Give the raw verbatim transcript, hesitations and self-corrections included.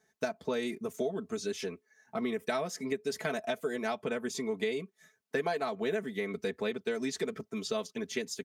that play the forward position. I mean, if Dallas can get this kind of effort and output every single game, they might not win every game that they play, but they're at least going to put themselves in a chance to